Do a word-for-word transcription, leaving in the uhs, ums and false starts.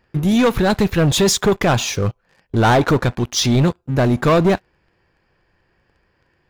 Dio frate Francesco Cascio, laico cappuccino da Licodia.